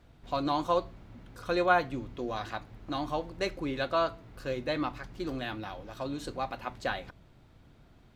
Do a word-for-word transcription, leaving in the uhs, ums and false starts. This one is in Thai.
พอน้องเขาเขาเรียกว่าอยู่ตัวครับน้องเขาได้คุยแล้วก็เคยได้มาพักที่โรงแรมเราแล้วเขารู้สึกว่าประทับใจครับ